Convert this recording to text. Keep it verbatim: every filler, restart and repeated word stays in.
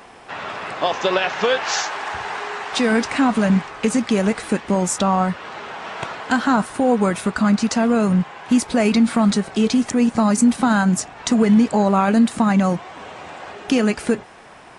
Off the left foot. Gerard Cavlin is a Gaelic football star. A half-forward for County Tyrone, he's played in front of eighty-three thousand fans to win the All-Ireland final. Gaelic football